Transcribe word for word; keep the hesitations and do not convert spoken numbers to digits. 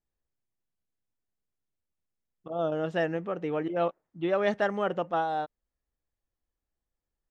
No, no sé, no importa. Igual yo, ya- yo ya voy a estar muerto para